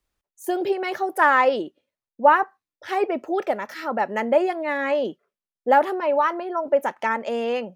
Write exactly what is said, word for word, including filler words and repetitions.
ซึ่งพี่ไม่เข้าใจว่าให้ไปพูดกับนักข่าวแบบนั้นได้ยังไงแล้วทำไมว่านไม่ลงไปจัดการเอง